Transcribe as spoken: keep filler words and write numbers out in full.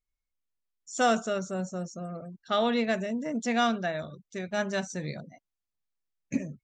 そうそうそうそうそう。香りが全然違うんだよっていう感じはするよね。